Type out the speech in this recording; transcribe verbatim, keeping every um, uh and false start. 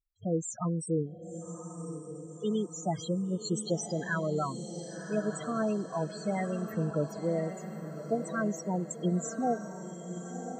face on Zoom. In each session, which is just an hour long, we have a time of sharing from God's Word, then time spent in small